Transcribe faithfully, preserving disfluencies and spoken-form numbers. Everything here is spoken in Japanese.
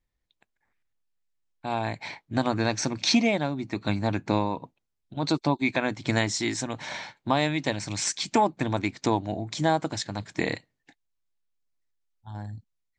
はい。なので、なんかその綺麗な海とかになると、もうちょっと遠く行かないといけないし、その、前みたいなその透き通ってるまで行くと、もう沖縄とかしかなくて、はい。